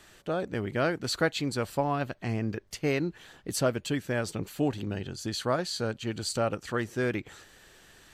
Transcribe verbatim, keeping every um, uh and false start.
There we go. The scratchings are five and ten. It's over two thousand forty metres, this race, uh, due to start at three thirty.